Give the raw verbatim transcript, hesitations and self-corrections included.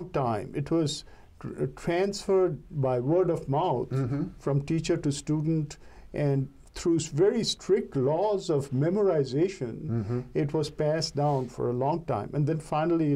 time. It was tr transferred by word of mouth mm-hmm. from teacher to student, and through very strict laws of memorization, mm-hmm. it was passed down for a long time. And then finally